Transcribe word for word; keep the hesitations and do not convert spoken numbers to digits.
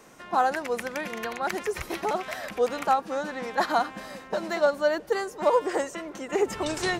바라는 모습을 입력만 해주세요. 뭐든 다 보여드립니다. 현대건설의 트랜스포머 변신 기대 정지훈